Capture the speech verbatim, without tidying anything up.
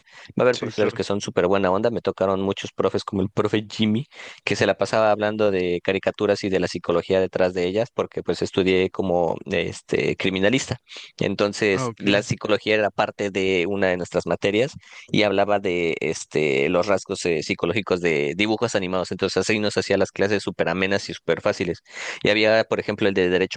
Va a haber Sí, profesores claro. que son súper buena onda. Me tocaron muchos profes como el profe Jimmy, que se la pasaba hablando de caricaturas y de la psicología detrás de ellas, porque pues estudié como este criminalista. Ah, Entonces, la ok. psicología era parte de una de nuestras materias y hablaba de este los rasgos eh, psicológicos de dibujos animados. Entonces, así nos hacía las clases súper amenas y súper fáciles. Y había, por ejemplo, el de derecho